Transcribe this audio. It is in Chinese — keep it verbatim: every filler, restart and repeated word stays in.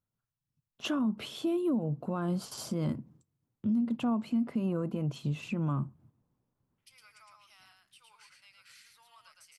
照片有关系。那个照片可以有点提示吗？这个照片就是那个失踪了的姐